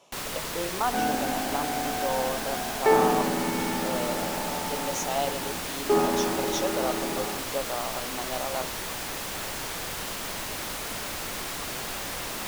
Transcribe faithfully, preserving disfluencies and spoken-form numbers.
E immagino che nell'ambito in realtà eh, delle serie, dei film, eccetera, eccetera, venga utilizzata in maniera larga.